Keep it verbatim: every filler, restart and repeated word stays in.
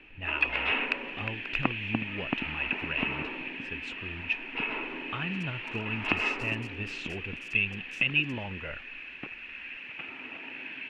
"Now, I'll tell you what, my friend," said Scrooge. "I'm not going to stand this sort of thing any longer."